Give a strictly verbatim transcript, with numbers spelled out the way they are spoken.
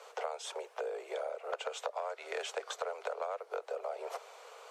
transmite, iar această arie este extrem de largă de la